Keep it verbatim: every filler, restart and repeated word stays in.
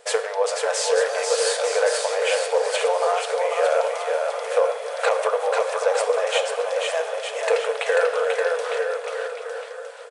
Surgery wasn't necessary. It was a good explanation of what was going on. We uh, felt comfortable with his explanation, and he took good care of her.